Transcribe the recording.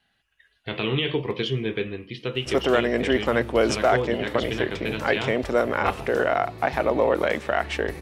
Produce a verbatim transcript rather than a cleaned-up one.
So the running injury clinic was back in twenty thirteen. I came to them after uh, I had a lower leg fracture.